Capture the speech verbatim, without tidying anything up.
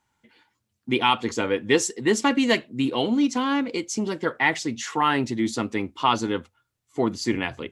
the optics of it. This this might be like the only time it seems like they're actually trying to do something positive for the student athlete.